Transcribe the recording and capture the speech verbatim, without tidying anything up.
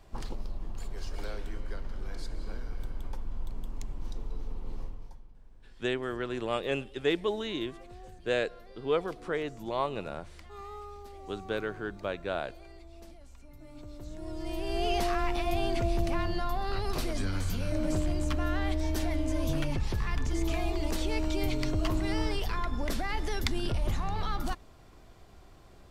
Guess for now you've got the lesson left. They were really long, and they believed that whoever prayed long enough was better heard by God.